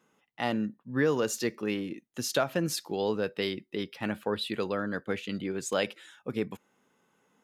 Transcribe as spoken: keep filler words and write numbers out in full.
And realistically, the stuff in school that they they kind of force you to learn or push into you is like, okay, before